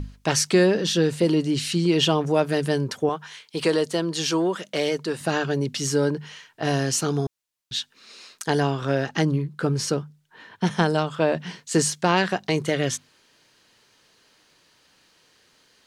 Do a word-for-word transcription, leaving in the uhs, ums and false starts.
parce que je fais le défi J'envoie vingt vingt-trois et que le thème du jour est de faire un épisode euh, sans montage. Alors, euh, à nu, comme ça. Alors, euh, c'est super intéressant.